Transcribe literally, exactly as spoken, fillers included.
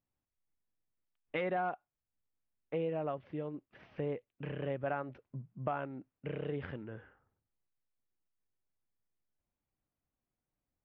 Era, era la opción C, Rebrand van Rijn.